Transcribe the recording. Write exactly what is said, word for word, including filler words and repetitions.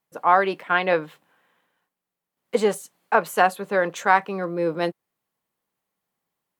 already kind of just obsessed with her and tracking her movements.